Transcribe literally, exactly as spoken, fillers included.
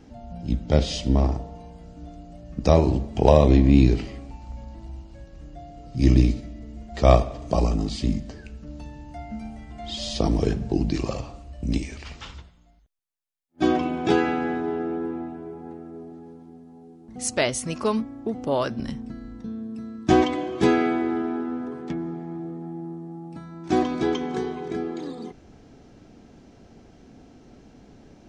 i pesma dal plavi vir ili kap pala na zid, samo je budila mir. S pesnikom u podne.